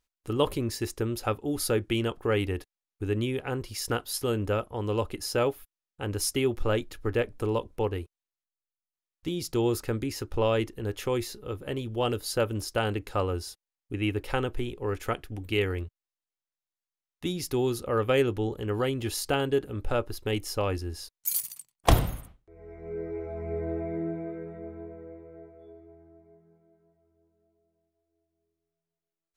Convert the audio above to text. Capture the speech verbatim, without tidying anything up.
The locking systems have also been upgraded, with a new anti-snap cylinder on the lock itself and a steel plate to protect the lock body. These doors can be supplied in a choice of any one of seven standard colours, with either canopy or retractable gearing. These doors are available in a range of standard and purpose-made sizes.